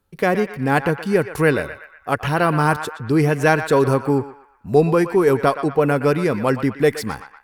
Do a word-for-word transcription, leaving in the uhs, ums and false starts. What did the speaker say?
आधिकारिक नाटकीय ट्रेलर अठार मार्च दुई हजार चौधको मुम्बईको एउटा उपनगरीय मल्टिप्लेक्समा